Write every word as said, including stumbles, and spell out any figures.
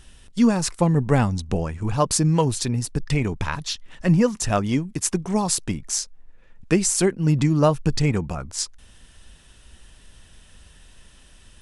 You ask Farmer Brown's boy who helps him most in his potato patch, and he'll tell you it's the grosbeaks. They certainly do love potato bugs.